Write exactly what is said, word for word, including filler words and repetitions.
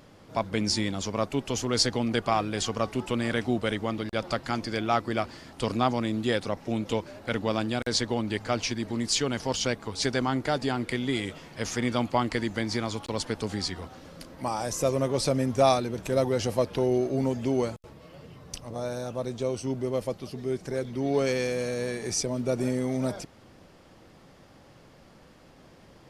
A benzina, soprattutto sulle seconde palle, soprattutto nei recuperi, quando gli attaccanti dell'Aquila tornavano indietro appunto per guadagnare secondi e calci di punizione. Forse ecco, siete mancati anche lì, è finita un po' anche di benzina sotto l'aspetto fisico. Ma è stata una cosa mentale, perché l'Aquila ci ha fatto uno due, ha pareggiato subito, poi ha fatto subito il tre a due e siamo andati un attimo.